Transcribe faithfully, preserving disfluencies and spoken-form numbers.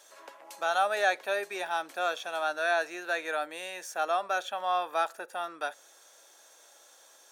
به نام یکتای بی همتا. شنونده‌های عزیز و گرامی، سلام بر شما، وقتتان بخیر.